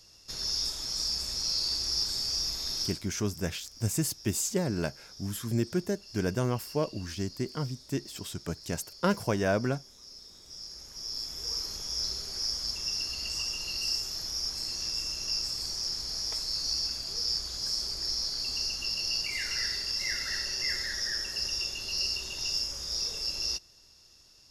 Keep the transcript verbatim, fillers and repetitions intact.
Quelque chose d'assez spécial. Vous vous souvenez peut-être de la dernière fois où j'ai été invité sur ce podcast incroyable.